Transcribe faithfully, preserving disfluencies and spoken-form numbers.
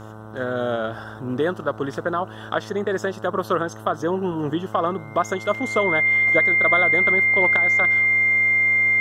uh, dentro da Polícia Penal. Acho que seria interessante até o professor Hans fazer um, um vídeo falando bastante da função, né? Já que ele trabalha lá dentro, também colocar essa